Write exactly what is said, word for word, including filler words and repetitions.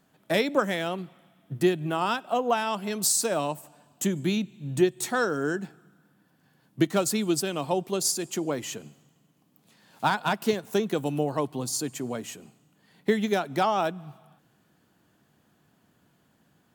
Abraham did not allow himself to be deterred because he was in a hopeless situation. I, I can't think of a more hopeless situation. Here you got God